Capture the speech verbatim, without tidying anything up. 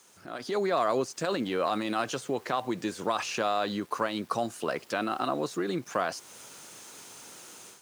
Uh, here we are. I was telling you, I mean, I just woke up with this Russia-Ukraine conflict, and, and I was really impressed.